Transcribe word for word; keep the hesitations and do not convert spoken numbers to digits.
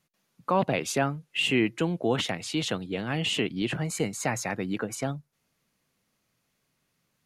高柏乡是中国陕西省延安市宜川县下辖的一个乡。